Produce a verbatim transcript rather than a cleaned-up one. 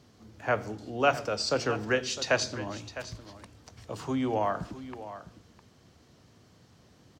have left us such a rich testimony of who you are.